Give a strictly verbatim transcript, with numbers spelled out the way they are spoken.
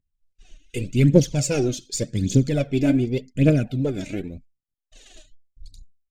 En tiempos pasados se pensó que la pirámide era la tumba de Remo.